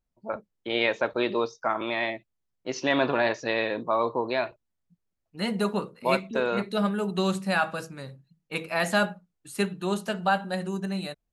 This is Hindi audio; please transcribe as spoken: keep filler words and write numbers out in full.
कि ऐसा कोई दोस्त काम में आए, इसलिए मैं थोड़ा ऐसे भावुक हो गया। नहीं देखो, एक बहुत तो एक तो हम लोग दोस्त हैं आपस में। एक ऐसा सिर्फ दोस्त तक बात महदूद नहीं है।